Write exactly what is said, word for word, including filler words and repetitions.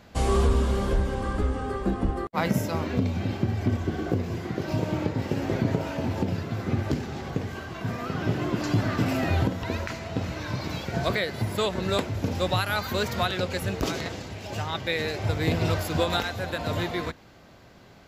भाई साहब okay so हम लोग दोबारा फर्स्ट वाली लोकेशन पर आ गए जहाँ पे तभी हम लोग सुबह में आए थे, देन अभी भी